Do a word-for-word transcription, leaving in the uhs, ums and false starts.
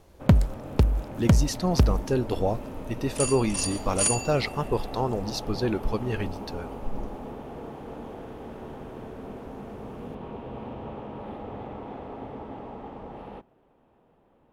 L'existence d'un tel droit était favorisée par l'avantage important dont disposait le premier éditeur.